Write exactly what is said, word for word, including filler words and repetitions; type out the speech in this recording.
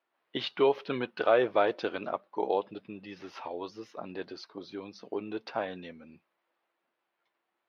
Ich durfte mit drei weiteren Abgeordneten dieses Hauses an der Diskussionsrunde teilnehmen.